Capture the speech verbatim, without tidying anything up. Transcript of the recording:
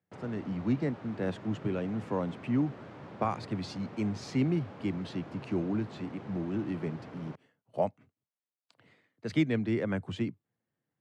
I weekenden, da skuespillerinden Florence Pugh bar, skal vi sige, en semi-gennemsigtig kjole til et modeevent i Rom. Der skete nemlig det, at man kunne se